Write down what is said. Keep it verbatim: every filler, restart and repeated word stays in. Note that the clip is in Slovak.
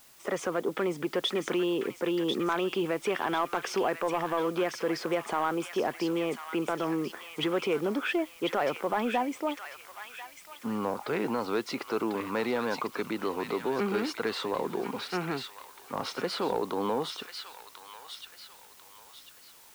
stresovať úplne zbytočne pri, pri malinkých veciach a naopak sú aj povahovo ľudia, ktorí sú viac salamisti a tým je tým pádom v živote jednoduchšie? Je to aj od povahy závislé? No, to je jedna z vecí, ktorú meriame ako keby dlhodobo, a to uh-huh. je stresová odolnosť. Uh-huh. No a stresová odolnosť